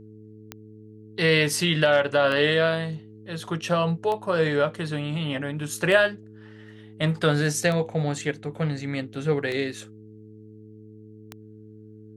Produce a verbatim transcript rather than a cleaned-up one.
Eh, sí, la verdad he, he escuchado un poco debido a que soy ingeniero industrial, entonces tengo como cierto conocimiento sobre eso.